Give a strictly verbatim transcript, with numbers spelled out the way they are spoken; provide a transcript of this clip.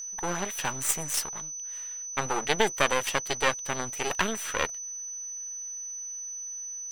och höll fram sin son. Han borde bita dig för att du döpte honom till Alfred.